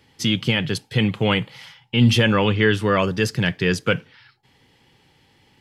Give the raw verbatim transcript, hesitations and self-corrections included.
So you can't just pinpoint in general, here's where all the disconnect is. But